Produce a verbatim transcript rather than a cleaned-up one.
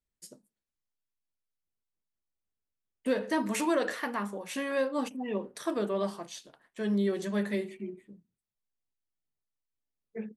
对，但不是为了看大佛，是因为乐山有特别多的好吃的，就你有机会可以去一去。